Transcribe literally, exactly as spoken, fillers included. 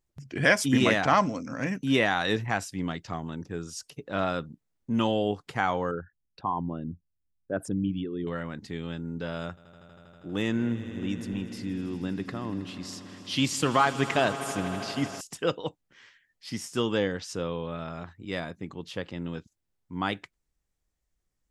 It has to be yeah. Mike Tomlin, right? Yeah, it has to be Mike Tomlin because uh, Noel, Cowher, Tomlin. That's immediately where I went to, and uh, Lynn leads me to Linda Cohn. She's she survived the cuts, and she's still she's still there. So uh, yeah, I think we'll check in with Mike